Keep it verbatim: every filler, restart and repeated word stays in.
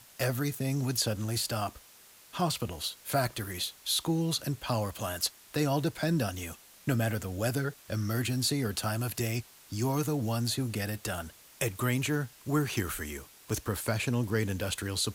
everything would suddenly stop. Hospitals, factories, schools, and power plants, they all depend on you. No matter the weather, emergency, or time of day, you're the ones who get it done. At Grainger, we're here for you with professional-grade industrial support.